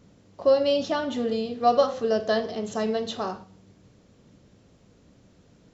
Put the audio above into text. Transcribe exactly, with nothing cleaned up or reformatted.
Koh Mui Hiang Julie Robert Fullerton and Simon Chua